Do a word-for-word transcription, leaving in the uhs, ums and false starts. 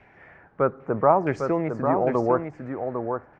But the browser but still needs to do all the work. Needs to do all the work.